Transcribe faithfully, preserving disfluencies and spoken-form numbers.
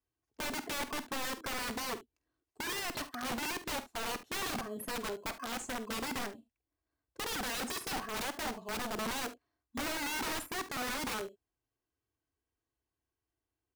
पवित्रको प्रयोग गराउँदै कुनै एउटा आधुनिक र फरकिलो भान्सा घरको आशा गरिरहे। तर राज्यको भारतका घरहरूमा मलाई निराशा तयार भए।